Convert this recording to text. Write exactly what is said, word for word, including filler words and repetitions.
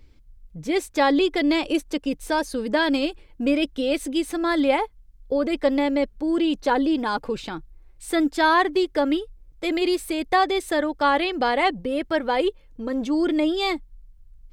जिस चाल्ली कन्नै इस चकित्सा सुविधा ने मेरे केस गी सम्हालेआ ऐ, ओह्दे कन्नै में पूरी चाल्ली नाखुश आं। संचार दी कमी ते मेरी सेह्ता दे सरोकारें बारै बेपरवाही मंजूर नेईं ऐ।